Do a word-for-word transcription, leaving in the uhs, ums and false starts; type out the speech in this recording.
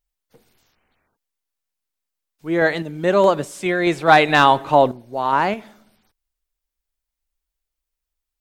We are in the middle of a series right now called Why?